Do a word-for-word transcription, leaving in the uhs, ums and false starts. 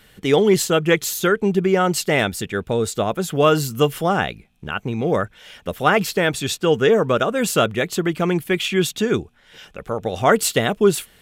The only subject certain to be on stamps at your post office was the flag. Not anymore. The flag stamps are still there, but other subjects are becoming fixtures too. The Purple Heart stamp was